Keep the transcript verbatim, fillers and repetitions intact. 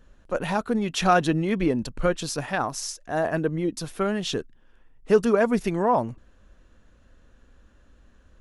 But how can you charge a Nubian to purchase a house and a mute to furnish it? He'll do everything wrong.